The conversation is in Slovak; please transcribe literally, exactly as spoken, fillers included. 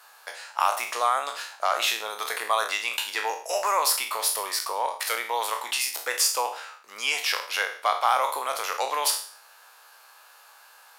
Atitlán a išli sme do takej malej dedinky, kde bol obrovský kostolisko, ktorý bol z roku tisícpäťsto niečo, že pár rokov na to, že obrovský